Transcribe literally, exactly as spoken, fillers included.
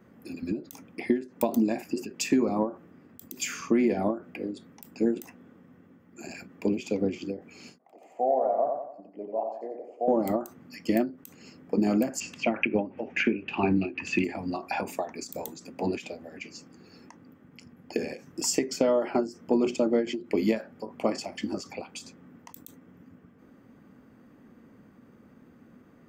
in a minute. Here's the bottom left is the two hour, the three hour. There's there's uh, bullish divergence there. The four hour, in the blue box here, the four hour again. But now let's start to go up through the timeline to see how long, how far this goes. The bullish divergence. The, the six hour has bullish divergence, but yet price action has collapsed.